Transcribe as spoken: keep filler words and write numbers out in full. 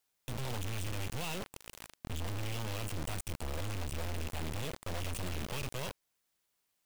todos los días de habitual, pues han tenido un lugar fantástico, ¿verdad? En la ciudad de Alicante, por la zona del puerto.